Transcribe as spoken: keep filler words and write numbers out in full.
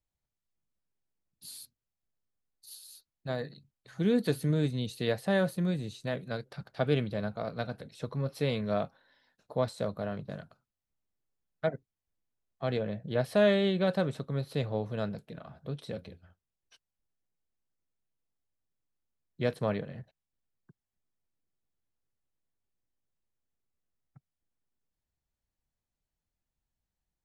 すすなフルーツスムージーにして野菜をスムージーにしない、なんかた食べるみたいな、なんかなかったっけ？食物繊維が壊しちゃうからみたいな。ある、あるよね。野菜が多分食物繊維豊富なんだっけな。どっちだっけな。やつもあるよね。